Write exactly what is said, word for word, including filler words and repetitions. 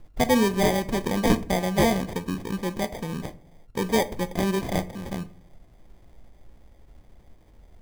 Heaven is relative and thus that a relative is interjections, the jet with endless essence.